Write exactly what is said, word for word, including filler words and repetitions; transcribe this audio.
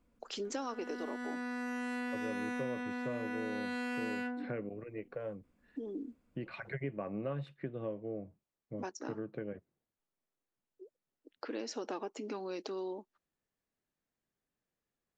긴장하게 되더라고. 맞아, 물가가 비싸고 또 잘 모르니까 음. 이 가격이 맞나 싶기도 하고 뭐 맞아. 그럴 때가 있... 그래서 나 같은 경우에도